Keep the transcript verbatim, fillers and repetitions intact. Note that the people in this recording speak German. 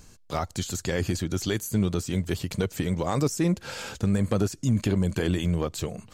praktisch das gleiche ist wie das letzte, nur dass irgendwelche Knöpfe irgendwo anders sind, dann nennt man das inkrementelle Innovation.